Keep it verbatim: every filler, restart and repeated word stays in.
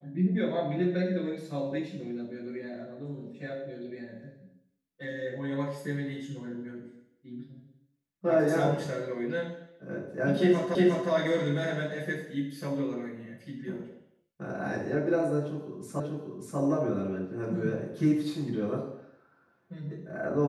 Bilmiyorum abi, millet belki de oyunu saldığı için oynamıyordur yani, anladın mı? Şey yapmıyordur yani. Ee, oynamak istemediği için oynamıyordur diyeyim sana. Ha, Artık yani salmışlardır oyunu. evet Bir yani keyif kes, hata, keyif kes hata gördü mü hemen F F deyip salıyorlar oyunu yani. Fitliyorlar. ha, ya biraz daha çok sa- çok sallamıyorlar bence. Hani Hı hı. böyle keyif için giriyorlar. Hı hı. Yani